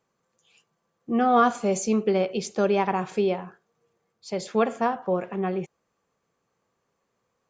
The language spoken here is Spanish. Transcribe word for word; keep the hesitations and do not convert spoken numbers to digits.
No hace simple historiagrafía, se esfuerza por analizar